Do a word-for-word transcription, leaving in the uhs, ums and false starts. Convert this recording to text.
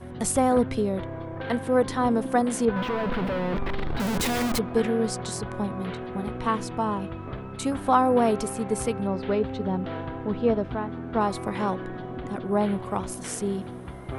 A sail appeared, and for a time a frenzy of joy prevailed, to return to bitterest disappointment when it passed by, too far away to see the signals waved to them or hear the frantic cries for help that rang across the sea.